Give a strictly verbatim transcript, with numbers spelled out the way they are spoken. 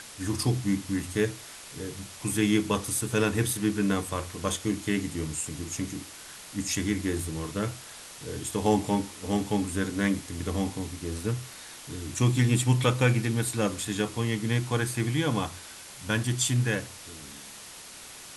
Çok büyük bir ülke. E, kuzeyi, batısı falan hepsi birbirinden farklı. Başka ülkeye gidiyormuşsun gibi. Çünkü üç şehir gezdim orada. E, işte Hong Kong, Hong Kong üzerinden gittim. Bir de Hong Kong'u gezdim. E, çok ilginç. Mutlaka gidilmesi lazım. İşte Japonya, Güney Kore seviliyor ama bence Çin de